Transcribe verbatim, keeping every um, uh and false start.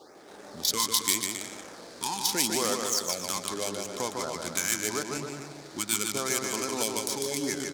Mussorgsky. All three works on Doctor Ronald's program today, they were written within a period of a little over four years.